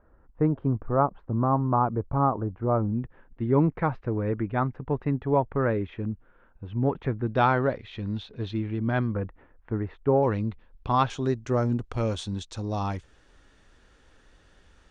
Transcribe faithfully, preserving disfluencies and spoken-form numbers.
Thinking perhaps the man might be partly drowned, the young castaway began to put into operation as much of the directions as he remembered for restoring partially drowned persons to life.